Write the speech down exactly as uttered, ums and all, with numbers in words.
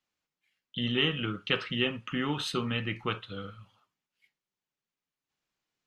Il est le quatrième plus haut sommet d'Équateur.